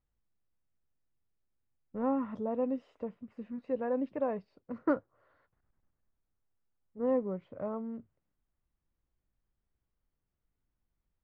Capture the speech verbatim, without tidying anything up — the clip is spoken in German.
Ja, hat leider nicht, der fünfzig fünfzig hat leider nicht gereicht. Na ja, gut. Ähm,